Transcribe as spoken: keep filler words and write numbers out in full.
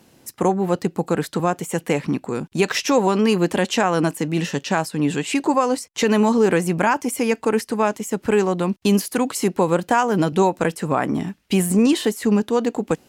спробувати покористуватися технікою. Якщо вони витрачали на це більше часу, ніж очікувалось, чи не могли розібратися, як користуватися приладом, інструкції повертали на доопрацювання. Пізніше цю методику